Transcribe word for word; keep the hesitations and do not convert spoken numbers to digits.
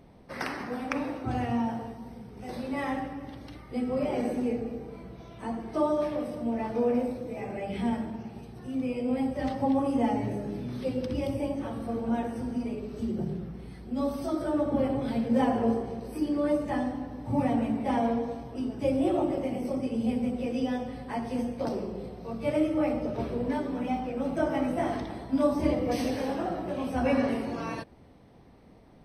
Bueno, para terminar, les voy a decir a todos los moradores de Arraiján y de nuestras comunidades que empiecen a formar su directiva. Nosotros no podemos ayudarlos si no están juramentados y tenemos que tener esos dirigentes que digan aquí estoy. ¿Por qué les digo esto? Porque una comunidad que no está organizada no se le puede meter la mano porque no sabemos.